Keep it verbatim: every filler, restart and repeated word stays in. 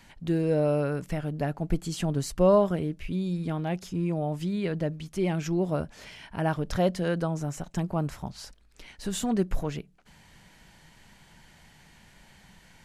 de euh, faire de la compétition de sport. Et puis, il y en a qui ont envie d'habiter un jour euh, à la retraite dans un certain coin de France. Ce sont des projets.